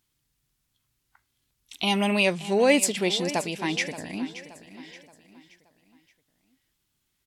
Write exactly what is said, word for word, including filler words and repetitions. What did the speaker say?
And when we avoid situations that we find triggering,